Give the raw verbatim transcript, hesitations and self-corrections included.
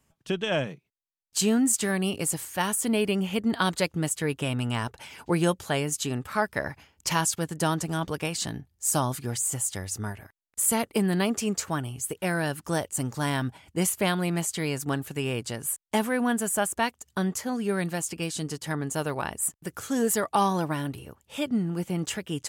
today. June's Journey is a fascinating hidden object mystery gaming app where you'll play as June Parker, tasked with a daunting obligation: solve your sister's murder. Set in the nineteen twenties, the era of glitz and glam, this family mystery is one for the ages. Everyone's a suspect until your investigation determines otherwise. The clues are all around you, hidden within tricky